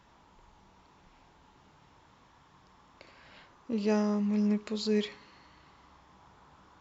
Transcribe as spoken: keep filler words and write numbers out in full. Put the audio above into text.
я мыльный пузырь